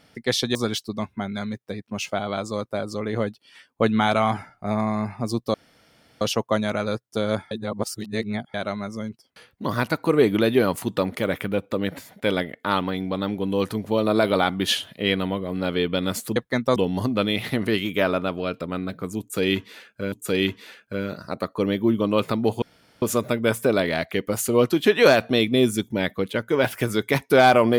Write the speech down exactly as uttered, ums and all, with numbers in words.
és egy azzal is tudnak menni, amit te itt most felvázoltál, Zoli, hogy, hogy már a, a, az utolsó kanyar előtt egy abbasz vigyék jár a mezőnyt. Na hát akkor végül egy olyan futam kerekedett, amit tényleg álmainkban nem gondoltunk volna, legalábbis én a magam nevében ezt tudom az... mondani. Én végig ellene voltam ennek az utcai, utcai hát akkor még úgy gondoltam, bohozatnak, de ez tényleg elképesztő volt. Úgyhogy jöhet még, nézzük meg, hogyha a következő kettő három